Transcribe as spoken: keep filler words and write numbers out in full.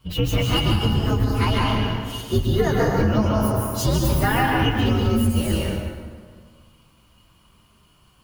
Trisha Henry will be hired. If you have open roles, chances are you're doing this too.